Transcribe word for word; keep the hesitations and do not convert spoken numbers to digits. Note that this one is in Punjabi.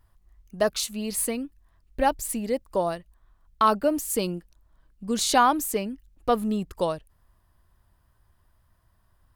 ਦਕਸ਼ਵੀਰ ਸਿੰਘ, ਪ੍ਰਭਸੀਰਤ ਕੌਰ, ਆਗਮਨ ਸਿੰਘ, ਗੁਰਸ਼ਾਮ ਸਿੰਘ, ਪਵਨੀਤ ਕੌਰ